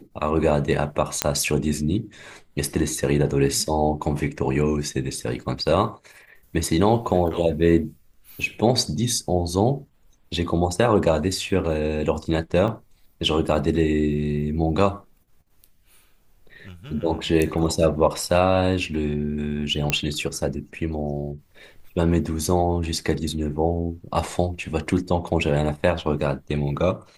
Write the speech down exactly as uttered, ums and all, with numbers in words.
à regarder à part ça sur Disney. Et c'était des séries d'adolescents comme Victorious et des séries comme ça. Mais sinon, quand D'accord. j'avais, je pense, dix onze ans, j'ai commencé à regarder sur euh, l'ordinateur. Et je regardais les mangas. Donc, Mhm. j'ai commencé D'accord. à voir ça. Je le, j'ai enchaîné sur ça depuis mon, ben, mes douze ans jusqu'à dix-neuf ans, à fond. Tu vois, tout le temps, quand j'ai rien à faire, je regarde des mangas.